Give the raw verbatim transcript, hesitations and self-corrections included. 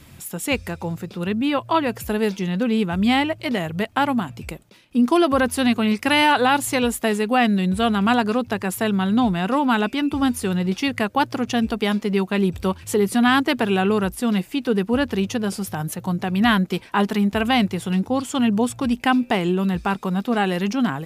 Pasta secca, confetture bio, olio extravergine d'oliva, miele ed erbe aromatiche. In collaborazione con il CREA, l'Arsiel sta eseguendo in zona Malagrotta Castel Malnome a Roma la piantumazione di circa quattrocento piante di eucalipto, selezionate per la loro azione fitodepuratrice da sostanze contaminanti. Altri interventi sono in corso nel bosco di Campello, nel Parco Naturale Regionale